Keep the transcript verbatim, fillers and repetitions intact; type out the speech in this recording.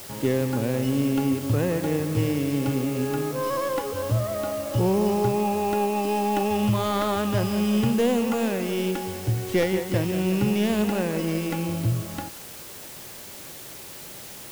नित्यमयी परमे ओम आनंदमयी चैतन्यमयी